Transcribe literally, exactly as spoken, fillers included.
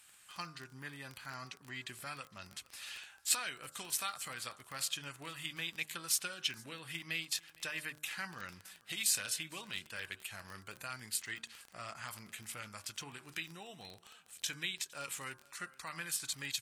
one hundred million pounds redevelopment. So, of course, that throws up the question of, will he meet Nicola Sturgeon? Will he meet David Cameron? He says he will meet David Cameron, but Downing Street uh, haven't confirmed that at all. It would be normal to meet, uh, for a Prime Minister to meet a